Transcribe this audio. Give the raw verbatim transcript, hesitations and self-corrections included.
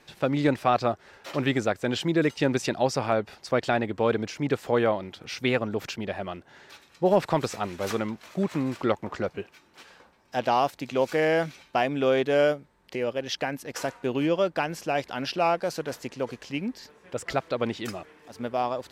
Familienvater. Und wie gesagt, seine Schmiede liegt hier ein bisschen außerhalb. Zwei kleine Gebäude mit Schmiedefeuer und schweren Luftschmiedehämmern. Worauf kommt es an bei so einem guten Glockenklöppel? Er darf die Glocke beim Läuten theoretisch ganz exakt berühren, ganz leicht anschlagen, sodass die Glocke klingt. Das klappt aber nicht immer. Also wir waren auf